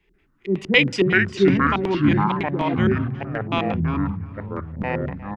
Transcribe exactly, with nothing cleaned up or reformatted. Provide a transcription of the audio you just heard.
It takes it to follow my daughter. Uh,